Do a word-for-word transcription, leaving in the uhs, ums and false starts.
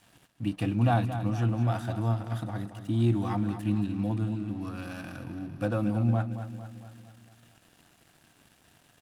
بيكلموني عن التكنولوجيا اللي هم اخدوها، اخدوا حاجات كتير وعملوا ترين للموديل و- وبدأوا ان هم